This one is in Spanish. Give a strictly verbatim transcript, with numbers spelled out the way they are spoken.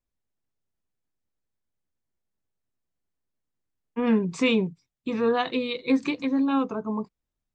Mm, sí, y, toda- y es que esa es la otra, como que